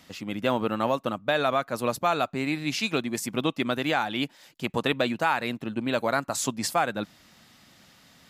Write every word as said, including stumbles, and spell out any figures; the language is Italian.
Ci meritiamo per una volta una bella pacca sulla spalla per il riciclo di questi prodotti e materiali che potrebbe aiutare entro il duemilaquaranta a soddisfare dal